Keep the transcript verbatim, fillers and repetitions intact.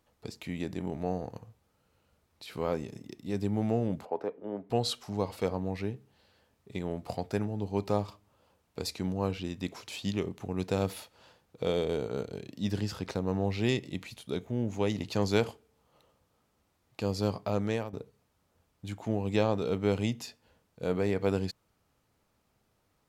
Parce qu'il y a des moments, euh, tu vois, il y a, il y a des moments où on, prend tel- on pense pouvoir faire à manger et on prend tellement de retard parce que moi j'ai des coups de fil pour le taf, euh, Idriss réclame à manger et puis tout d'un coup on voit il est quinze heures, quinze heures, ah merde, du coup on regarde Uber Eats, euh, bah il n'y a pas de resto.